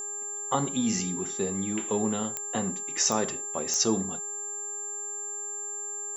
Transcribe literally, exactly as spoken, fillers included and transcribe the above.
uneasy with their new owner and excited by so much.